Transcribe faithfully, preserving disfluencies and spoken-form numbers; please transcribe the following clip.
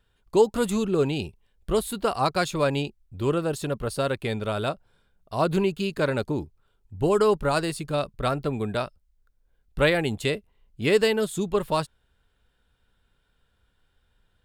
కోక్రఝార్లోని ప్రస్తుత ఆకాశవాణి, దూరదర్శన ప్రసార కేంద్రాల ఆధునికీకరణకు బోడో ప్రాదేశిక ప్రాంతం గుండా ప్రయాణించే ఏదైనా సూపర్ ఫాస్ట్